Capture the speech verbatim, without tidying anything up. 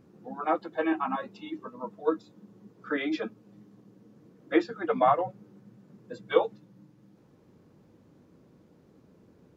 where we're not dependent on I T for the reports creation. Basically, the model is built,